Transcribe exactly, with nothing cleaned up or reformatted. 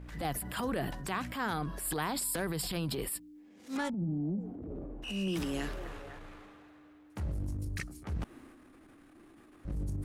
That's coda.com slash service changes. Media.